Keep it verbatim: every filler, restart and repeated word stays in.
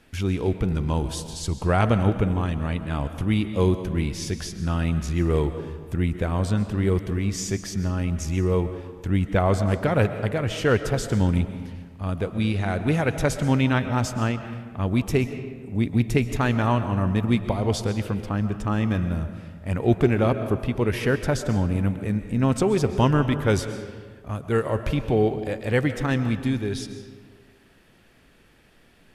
usually open the most. So grab an open line right now. three oh three, six nine zero, three thousand, three oh three, six nine zero, three thousand. I gotta, I gotta share a testimony uh, that we had. We had a testimony night last night. Uh, we take, we, we take time out on our midweek Bible study from time to time and uh, and open it up for people to share testimony. And, and you know, it's always a bummer because uh, there are people at every time we do this.